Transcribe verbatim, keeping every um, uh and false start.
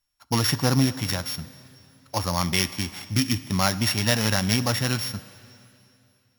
Bulaşıklarımı yıkayacaksın. O zaman belki bir ihtimal bir şeyler öğrenmeyi başarırsın.